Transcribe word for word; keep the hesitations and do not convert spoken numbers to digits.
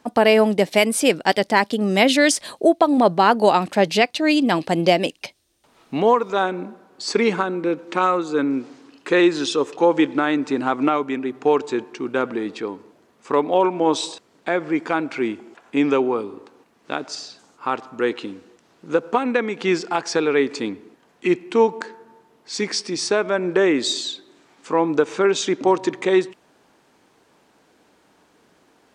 parehong defensive at attacking measures upang mabago ang trajectory ng pandemic. More than three hundred thousand cases of COVID nineteen have now been reported to W H O from almost every country in the world. That's heartbreaking. The pandemic is accelerating. It took sixty-seven days from the first reported case